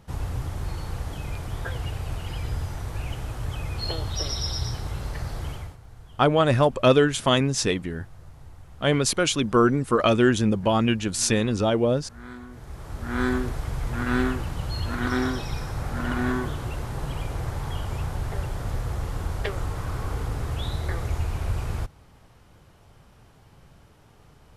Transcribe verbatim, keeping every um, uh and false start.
I want to help others find the Savior. I am especially burdened for others in the bondage of sin as I was.